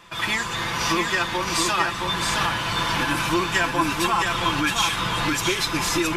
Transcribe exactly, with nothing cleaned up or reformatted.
Up here, full gap on the side, and a full gap on the top, which was basically sealed.